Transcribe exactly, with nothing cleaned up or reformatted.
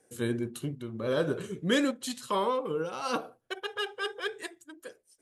fait des trucs de malade. Mais le petit train, là,